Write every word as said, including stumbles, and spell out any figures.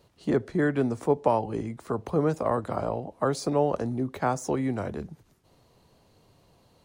He appeared in the Football League for Plymouth Argyle, Arsenal and Newcastle United.